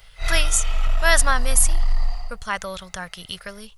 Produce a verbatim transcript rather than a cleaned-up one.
"Please, where's my missy?" replied the little darky eagerly.